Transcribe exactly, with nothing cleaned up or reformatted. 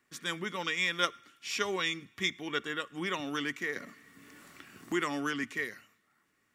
then we're going to end up showing people that they don't, we don't really care. We don't really care.